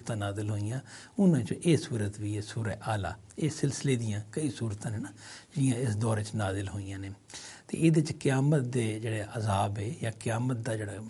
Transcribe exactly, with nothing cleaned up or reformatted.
नाज़िल होइयां उन्हां च इह सूरत भी है सूरह आला। इस सिलसिले दियां कई सूरतां ने ना जियां इस दौर च नाज़िल होइयां ने ते इहदे च क़यामत दे जेह्ड़े अज़ाब है या क़यामत दा जेह्ड़ा